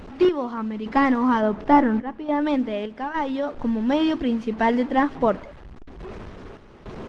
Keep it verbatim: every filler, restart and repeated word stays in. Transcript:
nativos americanos adoptaron rápidamente el caballo como medio principal de transporte.